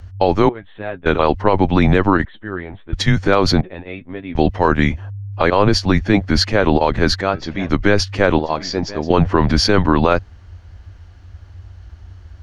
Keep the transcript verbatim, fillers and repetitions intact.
Although it's sad that I'll probably never experience the two thousand eight Medieval Party, I honestly think this catalog has got to be the best catalog since the one from December last